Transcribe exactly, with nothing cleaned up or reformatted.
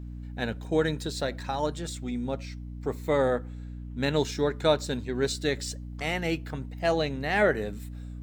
And according to psychologists, we much prefer mental shortcuts and heuristics and a compelling narrative